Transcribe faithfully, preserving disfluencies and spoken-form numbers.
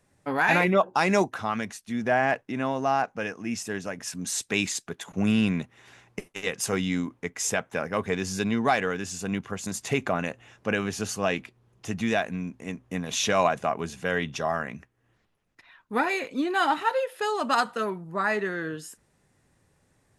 All right. And I know, I know comics do that, you know, a lot, but at least there's like some space between it. So you accept that, like, okay, this is a new writer, or this is a new person's take on it. But it was just like, to do that in, in, in a show, I thought was very jarring. Right. You know, how do you feel about the writers